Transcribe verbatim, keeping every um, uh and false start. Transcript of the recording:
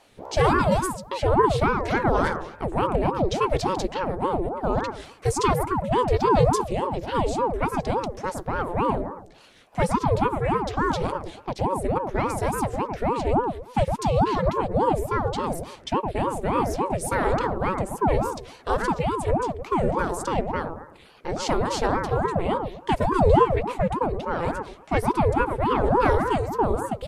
Journalist Jean-Michel Caroline, a regular contributor to Cameroon Report, has just completed an interview with Haitian President Prosper Rio. President Rio told him that he was in the process of recruiting fifteen hundred new soldiers to replace those who resigned or were dismissed after the attempted coup last April. As Jean-Michel told Rio, given the new recruitment drive, President Rio now feels more secure.